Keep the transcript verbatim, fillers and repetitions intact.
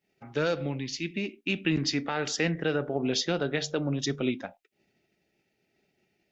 de municipi i principal centre de població d'aquesta municipalitat.